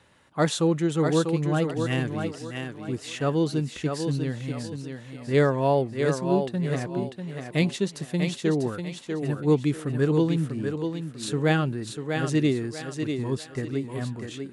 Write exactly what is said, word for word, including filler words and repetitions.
Our soldiers are Our working soldiers like are working navvies, like navvies, with shovels and picks in their hands. They are all they resolute and happy, happy, anxious to finish anxious their work, to finish their and work. It will be formidable, will be formidable indeed, indeed, surrounded, surrounded as it is, as it with is most deadly ambushes.